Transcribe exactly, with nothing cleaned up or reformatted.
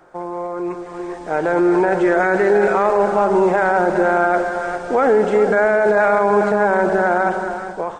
ألم نجعل الأرض مهادا والجبال أوتادا